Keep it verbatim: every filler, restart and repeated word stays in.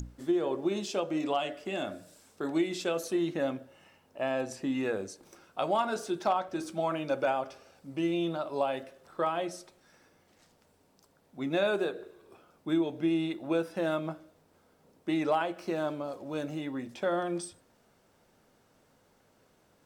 revealed, we shall be like him, for we shall see him as he is. I want us to talk this morning about being like Christ. We know that we will be with him, be like him when he returns.